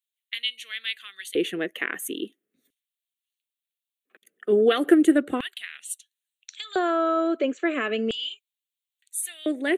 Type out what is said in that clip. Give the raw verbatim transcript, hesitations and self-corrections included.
and enjoy my conversation with Cassie. Welcome to the podcast. Hello, thanks for having me. So let's